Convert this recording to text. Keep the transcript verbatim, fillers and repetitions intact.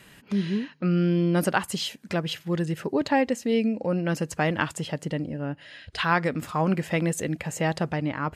Mhm. neunzehnhundertachtzig, glaube ich, wurde sie verurteilt deswegen und neunzehnhundertzweiundachtzig hat sie dann ihre Tage im Frauengefängnis in Caserta bei Neapel